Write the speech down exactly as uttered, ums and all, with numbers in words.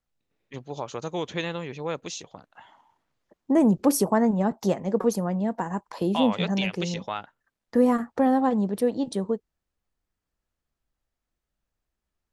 也不好说。他给我推荐的东西有些我也不喜欢。那你不喜欢的，你要点那个不喜欢，你要把它培训哦，成他能要点不给你。喜欢。对呀，不然的话你不就一直会